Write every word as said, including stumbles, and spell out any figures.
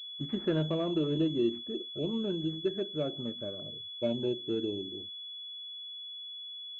İki sene falan da öyle geçti. Onun öncesinde hep rock metal abi. Ben de hep böyle oldu.